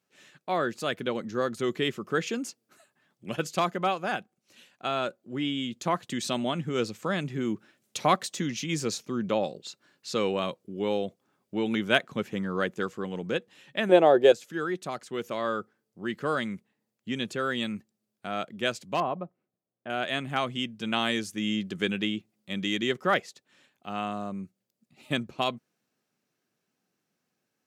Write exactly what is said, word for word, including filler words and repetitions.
Are psychedelic drugs okay for Christians? Let's talk about that. Uh, we talked to someone who has a friend who talks to Jesus through dolls. So uh, we'll we'll leave that cliffhanger right there for a little bit. And then our guest Fury talks with our recurring Unitarian uh, guest Bob uh, and how he denies the divinity and deity of Christ. Um, and Bob